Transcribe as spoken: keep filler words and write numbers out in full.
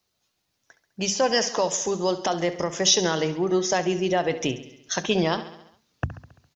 Gizonezko futbol talde profesionalei buruz ari dira beti, jakina.